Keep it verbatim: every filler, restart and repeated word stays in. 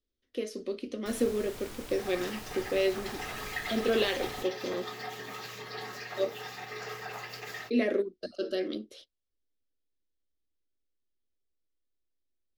que es un poquito más seguro porque pues bueno, tú puedes controlar un poco y la ruta totalmente.